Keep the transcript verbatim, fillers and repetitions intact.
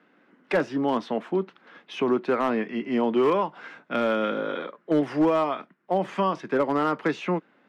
quasiment un sans faute sur le terrain et, et en dehors. Euh, on voit enfin, c'est-à-dire on a l'impression